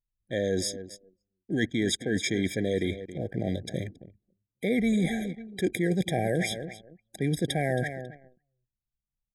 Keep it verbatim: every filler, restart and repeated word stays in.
as Ricky is crew chief and Eddie working on the team. Eddie took care of the tires. He was the tire